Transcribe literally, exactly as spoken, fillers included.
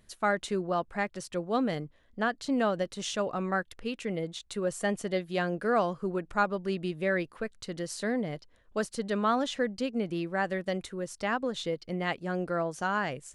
It's far too well-practiced a woman not to know that to show a marked patronage to a sensitive young girl who would probably be very quick to discern it was to demolish her dignity rather than to establish it in that young girl's eyes.